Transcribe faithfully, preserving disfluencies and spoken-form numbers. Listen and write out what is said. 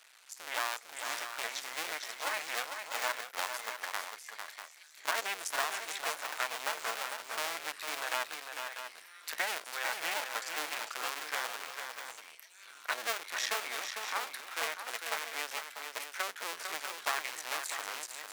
How to create electronic music with Pro Tools using plugins and instruments